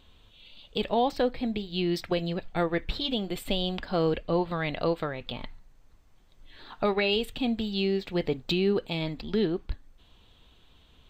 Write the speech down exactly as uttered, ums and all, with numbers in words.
It also can be used when you are repeating the same code over and over again. Arrays can be used with a do-end loop,